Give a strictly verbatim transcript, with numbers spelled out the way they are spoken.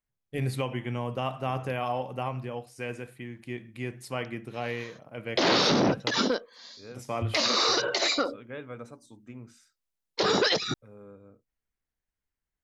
Ines Lobby, genau. Da, da hat er auch, da haben die auch sehr, sehr viel G, G2, G drei erweckt und so weiter. Ja, Das das war alles schon geil. ist geil, weil das hat so Dings. Äh,